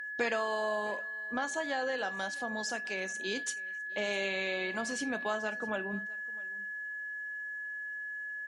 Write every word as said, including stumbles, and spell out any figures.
Pero más allá de la más famosa que es It, eh, no sé si me puedas dar como algún